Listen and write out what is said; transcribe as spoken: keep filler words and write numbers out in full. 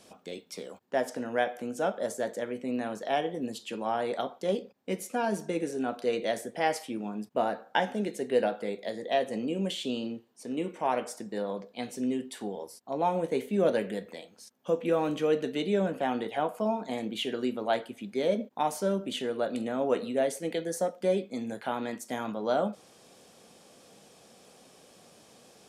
update too. That's going to wrap things up, as that's everything that was added in this July update. It's not as big as an update as the past few ones, but I think it's a good update as it adds a new machine, some new products to build, and some new tools, along with a few other good things. Hope you all enjoyed the video and found it helpful, and be sure to leave a like if you did. Also, be sure to let me know what you guys think of this update in the comments down below.